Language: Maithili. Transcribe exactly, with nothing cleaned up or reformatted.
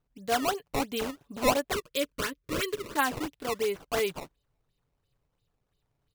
दमन ओ दीव भारतक एकटा केन्द्र शासित प्रदेश अछि।